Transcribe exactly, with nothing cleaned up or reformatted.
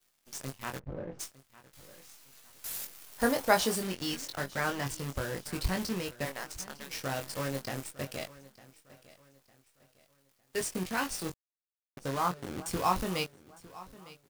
and caterpillars. Hermit thrushes in the east are ground-nesting birds who tend to make their nests under shrubs or in a dense thicket. This contrasts with the rockweeds, who often make